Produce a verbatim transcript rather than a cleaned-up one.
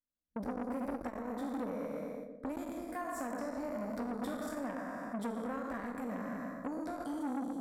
ᱫᱷᱩᱢᱠᱮᱛᱩ ᱛᱟᱠᱚ ᱡᱩᱜᱽ ᱨᱮ ᱯᱞᱮᱴᱤᱠᱮᱞ ᱥᱟᱨᱡᱟᱨᱤ ᱢᱚᱛᱚ ᱡᱚᱜ ᱥᱟᱞᱟᱜ ᱡᱚᱯᱲᱟᱣ ᱛᱟᱦᱮᱸ ᱠᱟᱱᱟ ᱩᱱᱫᱚ ᱤᱧ